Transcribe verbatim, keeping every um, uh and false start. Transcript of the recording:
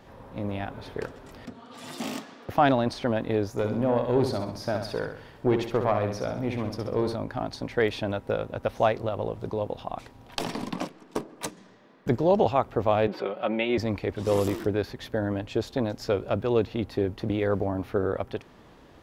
in the atmosphere. The final instrument is the NOAA ozone sensor, which provides uh, measurements of ozone concentration at the, at the flight level of the Global Hawk. The Global Hawk provides an amazing capability for this experiment, just in its uh, ability to, to be airborne for up to